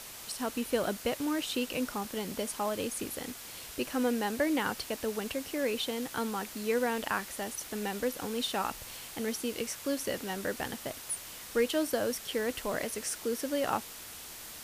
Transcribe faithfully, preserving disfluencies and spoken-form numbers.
to help you feel a bit more chic and confident this holiday season. Become a member now to get the winter curation, unlock year-round access to the members-only shop, and receive exclusive member benefits. Rachel Zoe's Curateur is exclusively off